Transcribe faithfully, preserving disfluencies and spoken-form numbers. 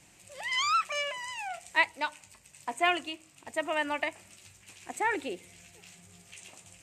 No അച്ഛാ വിളിക്ക്. അച്ഛൻ ഇപ്പോൾ വന്നോട്ടെ. അച്ഛാ വിളിക്ക്.